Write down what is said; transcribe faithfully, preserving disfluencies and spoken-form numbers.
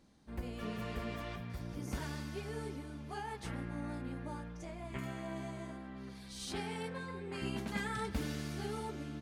'Cause I knew you were trouble when you walked in. Shame on me now, you